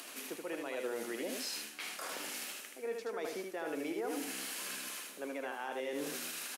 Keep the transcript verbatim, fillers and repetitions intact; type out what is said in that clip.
to put in my other ingredients. I'm going to turn my heat down to medium, and I'm going to add in